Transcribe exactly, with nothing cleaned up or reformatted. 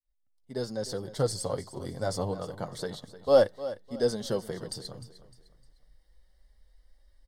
he doesn't necessarily trust us all equally, and that's a whole nother conversation. But he doesn't show favoritism.